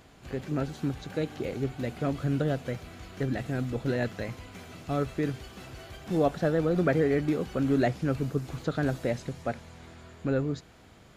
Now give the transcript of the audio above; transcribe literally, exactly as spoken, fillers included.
फिर तुम्हारा से समझ चुका है कि जब लैक्रिमा गंदा हो जाता है, जब लैक्रिमा बौखला जाता है और फिर वो वापस आता है, बोले तो बैठे रेडी हो, पर जो लैक्रिमा को बहुत गुस्सा करने लगता है इसके ऊपर, मतलब उस